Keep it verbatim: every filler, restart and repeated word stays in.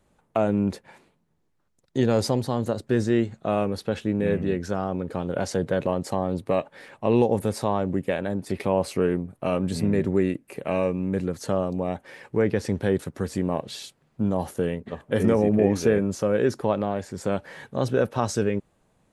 And you know, sometimes that's busy, um, especially near the Mm, exam and kind of essay deadline times. But a lot of the time, we get an empty classroom, um, just mm, midweek, um, middle of term, where we're getting paid for pretty much nothing oh, if no easy one walks peasy. in. So it is quite nice. It's a nice bit of passive income.